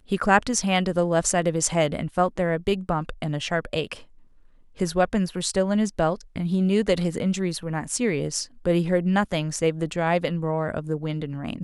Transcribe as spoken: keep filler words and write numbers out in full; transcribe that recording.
He clapped his hand to the left side of his head and felt there a big bump and a sharp ache. His weapons were still in his belt, and he knew that his injuries were not serious, but he heard nothing save the drive and roar of the wind and rain.